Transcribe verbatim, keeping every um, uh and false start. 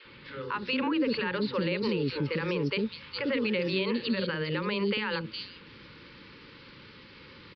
Afirmo y declaro solemne y sinceramente que serviré bien y verdaderamente a la